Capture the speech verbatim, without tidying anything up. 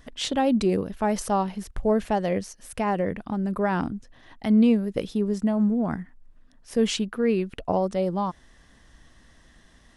What should I do if I saw his poor feathers scattered on the ground, and knew that he was no more? So she grieved all day long.